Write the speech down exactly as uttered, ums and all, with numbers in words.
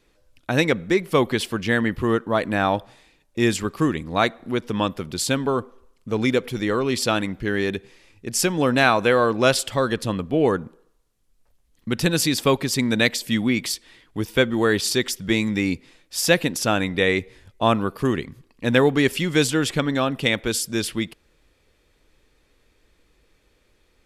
I think a big focus for Jeremy Pruitt right now is recruiting. Like with the month of December, the lead up to the early signing period, it's similar now. There are less targets on the board, but Tennessee is focusing the next few weeks, with February sixth being the second signing day, on recruiting. And there will be a few visitors coming on campus this week.